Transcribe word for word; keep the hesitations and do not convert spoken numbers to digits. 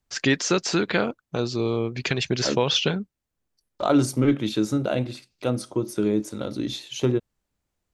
Was geht's da circa? Also, wie kann ich mir das Also vorstellen? alles Mögliche. Es sind eigentlich ganz kurze Rätsel. Also ich stelle dir